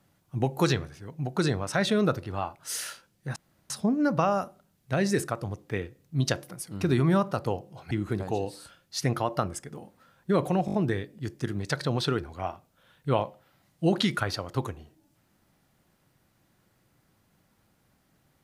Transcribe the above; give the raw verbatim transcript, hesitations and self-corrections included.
僕個人はですよ、僕個人は最初読んだ時はいやそんな場大事ですかと思って見ちゃってたんですよ、うん、けど読み終わった後っていうふうにこう視点変わったんですけど、要はこの本で言ってるめちゃくちゃ面白いのが、要は大きい会社は特に